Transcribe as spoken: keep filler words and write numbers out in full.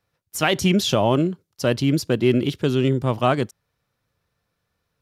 zwei Teams schauen. Zwei Teams, bei denen ich persönlich ein paar Fragezeichen